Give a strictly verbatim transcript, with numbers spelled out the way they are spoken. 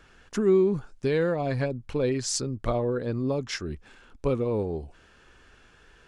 True, there I had place and power and luxury, but oh,